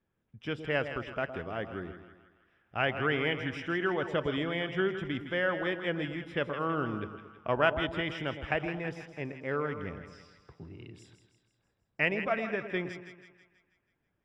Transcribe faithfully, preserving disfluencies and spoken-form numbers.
just has perspective. I agree. I agree. Andrew Streeter, what's up with you, Andrew? To be fair, Whit and the Utes have earned a reputation of pettiness and arrogance. Please. Anybody that thinks